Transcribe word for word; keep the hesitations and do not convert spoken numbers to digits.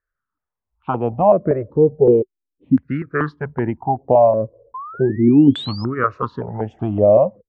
Cea de-a doua pericopă citită este pericopa Codiusului, așa se numește ea,